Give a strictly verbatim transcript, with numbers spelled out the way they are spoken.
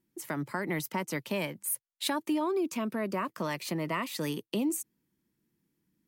From Partners Pets or Kids. Shop the all-new Tempur-Adapt collection at Ashley in